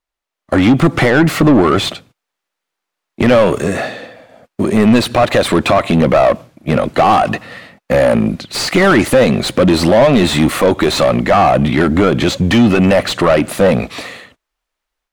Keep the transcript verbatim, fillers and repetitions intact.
Are you prepared for the worst? You know, in this podcast, we're talking about, you know, God and scary things, but as long as you focus on God, you're good. Just do the next right thing.